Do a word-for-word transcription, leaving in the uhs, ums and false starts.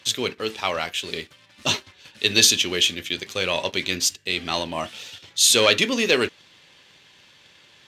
just go in Earth Power, actually, in this situation if you're the Claydol up against a Malamar. So I do believe that